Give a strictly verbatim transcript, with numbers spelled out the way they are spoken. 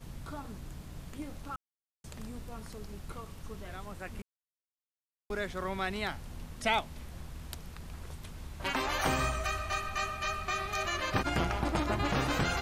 Esperamos aquí en București, Romania. Chao.